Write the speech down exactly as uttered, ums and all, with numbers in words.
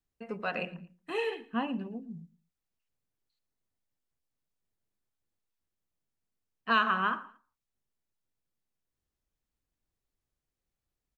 tu pareja. Ay, no. Ajá.